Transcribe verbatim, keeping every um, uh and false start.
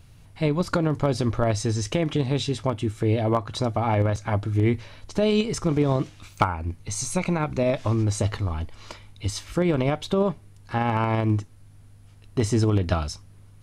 Hey, what's going on, pros and presses? It's Cambridge H S one two three and welcome to another iOS app review. Today it's going to be on Fan. It's the second app there on the second line. It's free on the App Store and this is all it does.